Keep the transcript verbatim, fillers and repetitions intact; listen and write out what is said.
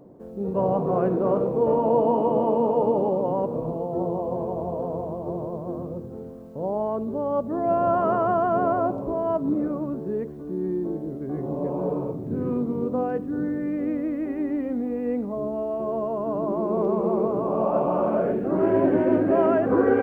behind the door on the breath of music stealing to thy dreaming heart, to thy dreaming